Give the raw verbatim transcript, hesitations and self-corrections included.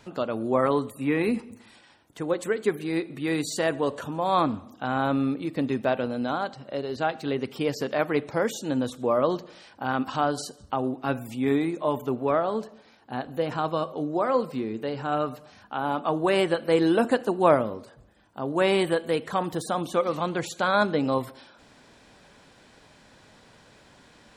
got a worldview, to which Richard Bewes said, well, come on, um, you can do better than that. It is actually the case that every person in this world um, has a, a view of the world. Uh, they have a, a worldview. They have um, a way that they look at the world, a way that they come to some sort of understanding of